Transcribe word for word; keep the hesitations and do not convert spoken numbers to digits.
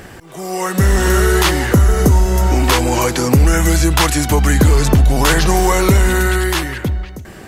Îmi dau un hai, nu ne vezi în părți, pe brigăzi, București, nu L A.